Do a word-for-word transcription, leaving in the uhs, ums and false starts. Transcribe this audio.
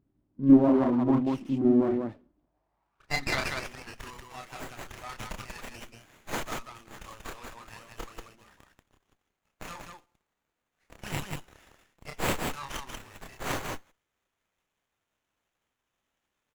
you are much more interesting to what has